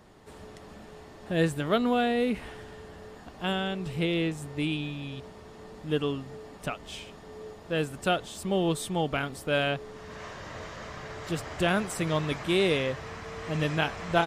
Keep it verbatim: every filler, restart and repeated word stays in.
There's the runway, and here's the little touch. There's the touch, small, small bounce there. Just dancing on the gear, and then that, that